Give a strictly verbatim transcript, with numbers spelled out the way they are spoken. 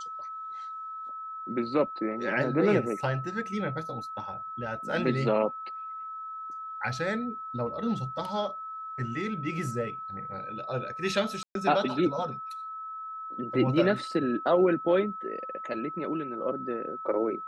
بالظبط يعني عندنا علميا نهاية. ساينتفكلي ما ينفعش تبقى مسطحه. ليه هتسالني ليه؟ بالظبط. عشان لو الارض مسطحه الليل بيجي ازاي؟ يعني اكيد الشمس مش هتنزل بقى تحت دي الارض. دي, دي نفس الاول بوينت خلتني اقول ان الارض كرويه.